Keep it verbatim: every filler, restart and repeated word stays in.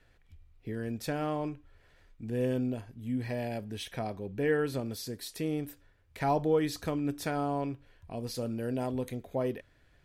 here in town. Then you have the Chicago Bears on the sixteenth. Cowboys come to town. All of a sudden, they're not looking quite